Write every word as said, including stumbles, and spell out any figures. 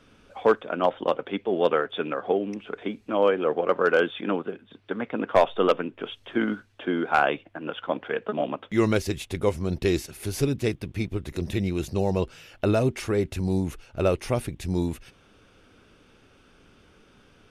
hurt an awful lot of people, whether it's in their homes with heat and oil or whatever it is. You know, they're making the cost of living just too, too high in this country at the moment. Your message to government is facilitate the people to continue as normal, allow trade to move, allow traffic to move.